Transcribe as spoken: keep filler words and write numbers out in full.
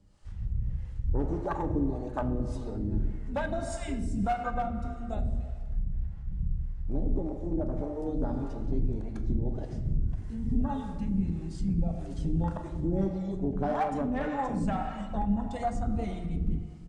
okujjako okunyoleka mu nsi yonna bano sinsi bano bantu ngaffe naye gwe mukunda batolowoozamu kyentegeera ekimu kati nkumayo tegeera ensinga buli kimu neri okayaba nebuuza omuntu eyasabye eyingidde